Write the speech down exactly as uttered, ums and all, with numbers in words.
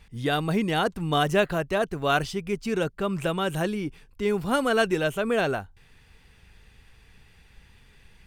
या महिन्यात माझ्या खात्यात वार्षिकीची रक्कम जमा झाली तेव्हा मला दिलासा मिळाला.